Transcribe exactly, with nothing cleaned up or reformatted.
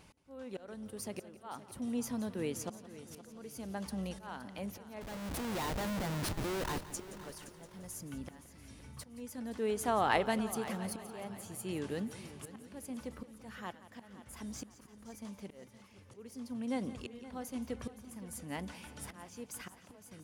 서울 여론조사 결과 총리 선호도에서 모리스 연방총리가 앤소니 알바니지 야당 당수를 앞질 것으로 나타났습니다. 총리 선호도에서 알바니지 당수에 대한 지지율은 삼 퍼센트포인트 하락한 삼십구 퍼센트를, 모리슨 총리는 일 퍼센트포인트 상승한 사십사 퍼센트